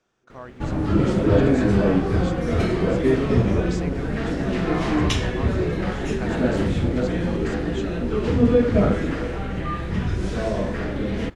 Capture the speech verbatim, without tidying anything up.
Car using